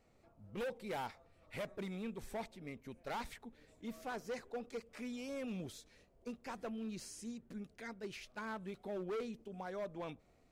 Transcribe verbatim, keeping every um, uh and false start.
bloquear, reprimindo fortemente o tráfico e fazer com que criemos em cada município, em cada estado e com o eito maior do